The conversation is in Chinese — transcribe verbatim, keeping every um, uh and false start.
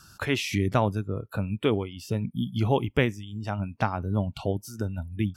可以学到这个可能对我一生以以后一辈子影响很大的那种投资的能力。